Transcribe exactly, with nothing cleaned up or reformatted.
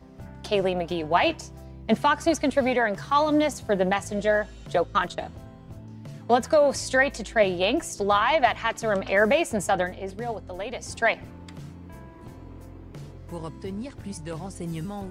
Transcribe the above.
Kaylee McGee-White, and Fox News contributor and columnist for The Messenger, Joe Concha. Well, let's go straight to Trey Yingst, live at Hatzerim Air Base in southern Israel with the latest. Trey. Pour obtenir plus de renseignements